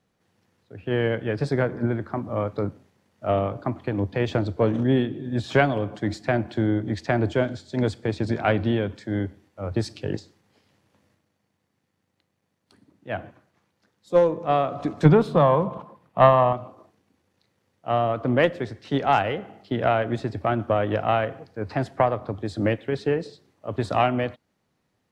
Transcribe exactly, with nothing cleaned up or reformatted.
So here, yeah, this is a little com uh, the uh, complicated notations, but we, it's general to extend to extend the single species idea to uh, this case. Yeah. So uh, to, to do so, uh, uh, the matrix Ti, Ti, which is defined by yeah, I, the tensor product of these matrices of this R matrix.